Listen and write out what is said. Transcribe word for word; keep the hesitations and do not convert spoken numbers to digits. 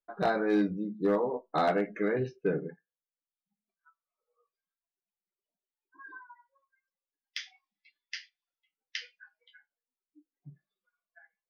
care zic eu are creștere.